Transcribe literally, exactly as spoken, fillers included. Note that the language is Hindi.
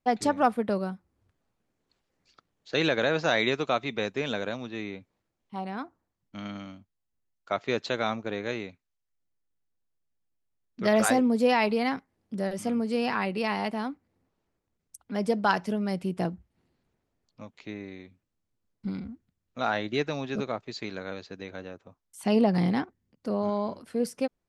तो अच्छा ओके। प्रॉफिट होगा। सही लग रहा है वैसे, आइडिया तो काफी बेहतरीन लग रहा है मुझे ये। है ना। हम्म। काफी अच्छा काम करेगा ये। तो ट्राई। दरअसल मुझे आइडिया ना दरअसल हम्म। मुझे ये आइडिया आया था, मैं जब बाथरूम में थी तब। ओके। हम्म। मतलब आइडिया तो मुझे तो तो काफी सही लगा वैसे देखा जाए तो। सही लगा है ना। तो हम्म। फिर उसके